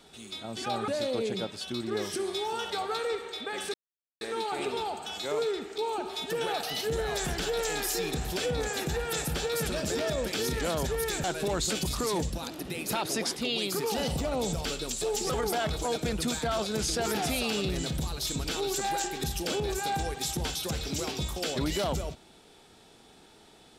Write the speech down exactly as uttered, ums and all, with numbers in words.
Out in San Francisco, check out the studio. Three, two, one, y'all ready? Make some noise. Come on. Go. Three, one, the rappers, the M C to play with. Let's go. Here we go. At four, Super Crew. Top sixteen. Let's go. Silverback Open two thousand seventeen. Here we go.